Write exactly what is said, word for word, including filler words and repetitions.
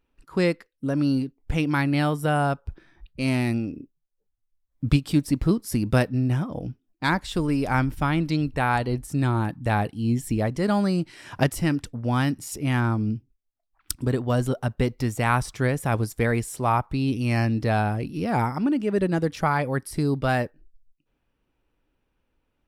quick, let me paint my nails up and be cutesy pootsy. But no, actually, I'm finding that it's not that easy. I did only attempt once, um, but it was a bit disastrous. I was very sloppy, and uh, yeah, I'm going to give it another try or two, but